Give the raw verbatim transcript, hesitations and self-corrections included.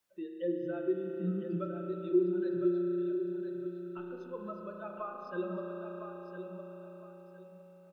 elzaabeliitiin el baqaatee yeroo sana es bal'aatee yeroo sana es bal'aatee akkasuma mas macaafa salama macaafa salama